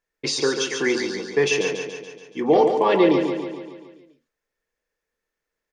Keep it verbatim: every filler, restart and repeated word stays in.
Search trees is efficient, you won't find any